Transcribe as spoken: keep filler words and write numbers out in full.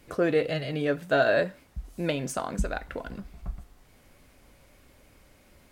include it in any of the main songs of Act One.